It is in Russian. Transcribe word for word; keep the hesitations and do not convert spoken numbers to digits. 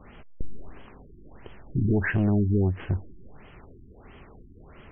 Бешеные яйца.